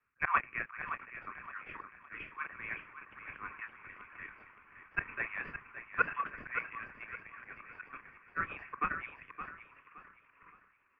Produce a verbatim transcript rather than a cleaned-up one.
Now I can get I like to use a really short information with me and with me on get me to do. Second thing is, this is what the page is. Very easy.